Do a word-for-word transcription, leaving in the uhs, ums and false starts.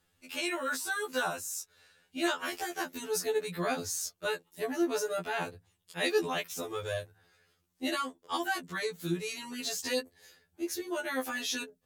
The caterer served us. You know, I thought that food was going to be gross, but it really wasn't that bad. I even liked some of it. You know, all that brave food eating we just did makes me wonder if I should